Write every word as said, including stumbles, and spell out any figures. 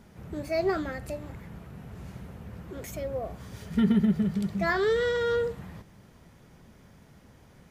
唔使羅馬精，唔使喎。咁